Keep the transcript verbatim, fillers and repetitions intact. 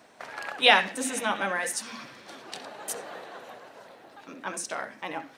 Yeah, this is not memorized. I'm a star, I know.